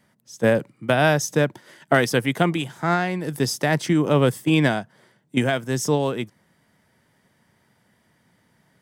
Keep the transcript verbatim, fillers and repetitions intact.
Step by step. All right, so if you come behind the statue of Athena, you have this little